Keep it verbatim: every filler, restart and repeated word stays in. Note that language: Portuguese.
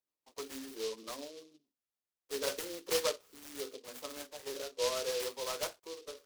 como eu dizer, eu não... Eu já tenho emprego aqui, eu tô começando minha carreira agora, eu vou largar tudo pra